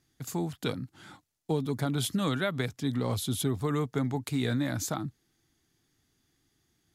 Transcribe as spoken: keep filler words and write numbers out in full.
foten. Och då kan du snurra bättre i glaset så du får upp en bouquet i näsan.